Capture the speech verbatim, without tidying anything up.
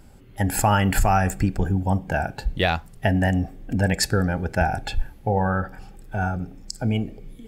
and find five people who want that. Yeah. And then then experiment with that. Or, um, I mean,